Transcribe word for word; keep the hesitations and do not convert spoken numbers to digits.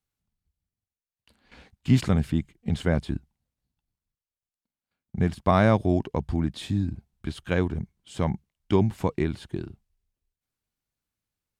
Gidslerne fik en svær tid. Niels Bejerot og politiet beskrev dem som dumforelskede.